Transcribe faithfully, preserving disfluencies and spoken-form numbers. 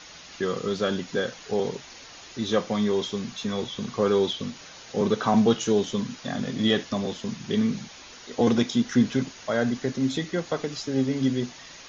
diyor. Özellikle o Japonya olsun, Çin olsun, Kore olsun, orada Kamboçya olsun, yani Vietnam olsun. Benim oradaki kültür bayağı dikkatimi çekiyor. Fakat işte dediğim gibi